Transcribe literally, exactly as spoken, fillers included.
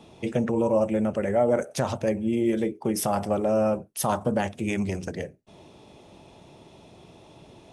एक कंट्रोलर और लेना पड़ेगा अगर चाहता है कि लाइक कोई साथ वाला साथ में बैठ के गेम खेल सके।